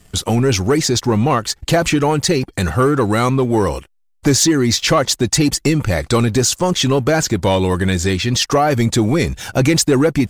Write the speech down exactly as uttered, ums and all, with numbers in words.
owner's racist remarks captured on tape and heard around the world. The series charts the tape's impact on a dysfunctional basketball organization striving to win against their reputation